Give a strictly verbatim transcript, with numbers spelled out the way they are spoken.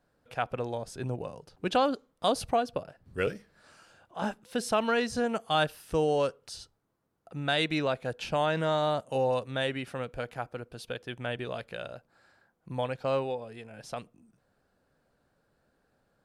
capita loss in the world, which I was, I was surprised by. Really? I, for some reason, I thought maybe like a China, or maybe from a per capita perspective, maybe like a Monaco, or, you know, some